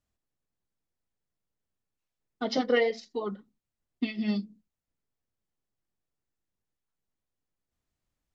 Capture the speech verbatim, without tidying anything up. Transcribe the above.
अच्छा, dress code. हम्म हम्म।